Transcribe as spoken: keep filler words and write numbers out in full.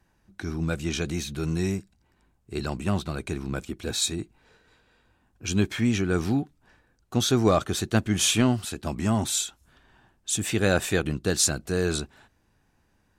que vous m'aviez jadis donné et l'ambiance dans laquelle vous m'aviez placé, je ne puis, je l'avoue, concevoir que cette impulsion, cette ambiance, suffirait à faire d'une telle synthèse